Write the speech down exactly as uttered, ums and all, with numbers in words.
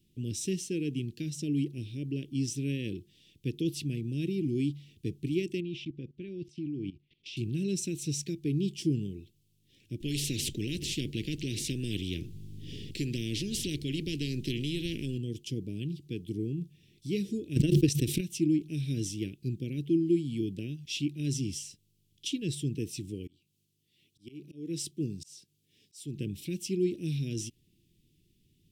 măseseră din casa lui Ahab la Israel, pe toți mai marii lui, pe prietenii și pe preoții lui, și n-a lăsat să scape niciunul. Apoi s-a sculat și a plecat la Samaria. Când a ajuns la coliba de întâlnire a unor ciobani pe drum, Jehu a dat peste frații lui Ahazia, împăratul lui Iuda, și a zis: „Cine sunteți voi?” Ei au răspuns: „Suntem frații lui Ahazia,